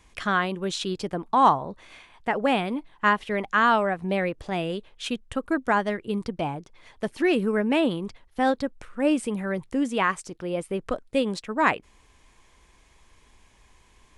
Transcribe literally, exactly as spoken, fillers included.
Kind was she to them all, that when, after an hour of merry play, she took her brother into bed, the three who remained fell to praising her enthusiastically as they put things to rights.